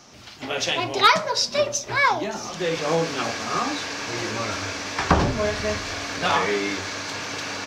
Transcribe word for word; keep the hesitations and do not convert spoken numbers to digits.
En wij zijn hij gewoon... draait nog steeds uit. Ja, deze honing nou gehaald. Goedemorgen. Goedemorgen. Nou. Hey.